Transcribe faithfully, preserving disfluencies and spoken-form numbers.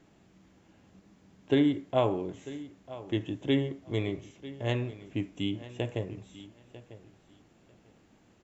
three hours fifty three minutes and fifty seconds